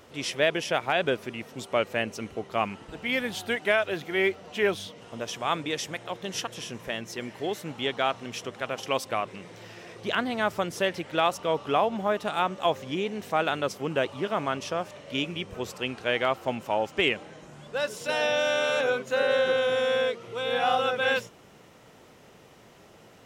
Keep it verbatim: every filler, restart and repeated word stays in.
Die Schwäbische Halbe für die Fußballfans im Programm. The beer in Stuttgart is great. Cheers. Und das Schwabenbier schmeckt auch den schottischen Fans hier im großen Biergarten im Stuttgarter Schlossgarten. Die Anhänger von Celtic Glasgow glauben heute Abend auf jeden Fall an das Wunder ihrer Mannschaft gegen die Brustringträger vom VfB. The Celtic, we are the best.